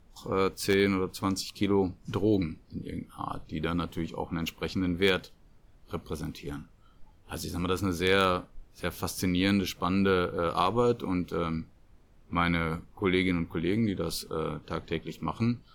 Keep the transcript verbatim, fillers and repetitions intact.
äh, zehn oder zwanzig Kilo Drogen in irgendeiner Art, die dann natürlich auch einen entsprechenden Wert repräsentieren. Also ich sag mal, das ist eine sehr, sehr faszinierende, spannende äh, Arbeit und ähm, meine Kolleginnen und Kollegen, die das äh, tagtäglich machen,